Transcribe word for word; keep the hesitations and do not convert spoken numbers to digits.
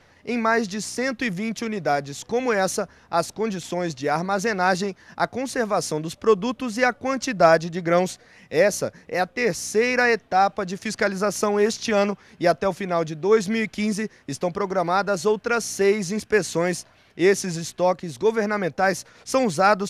Em mais de cento e vinte unidades como essa, as condições de armazenagem, a conservação dos produtos e a quantidade de grãos. Essa é a terceira etapa de fiscalização este ano e até o final de dois mil e quinze estão programadas outras seis inspeções. Esses estoques governamentais são usados